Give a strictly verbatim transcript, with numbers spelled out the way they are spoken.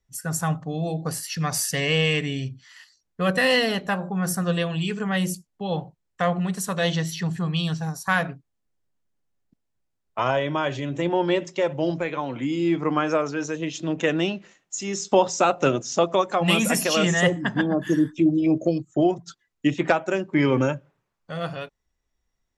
descansar um pouco, assistir uma série. Eu até estava começando a ler um livro, mas, pô, tava com muita saudade de assistir um filminho, sa- sabe? Ah, imagino. Tem momento que é bom pegar um livro, mas às vezes a gente não quer nem se esforçar tanto. Só colocar uma, Nem aquela existir, né? sériezinha, aquele filminho conforto e ficar tranquilo, né? Aham.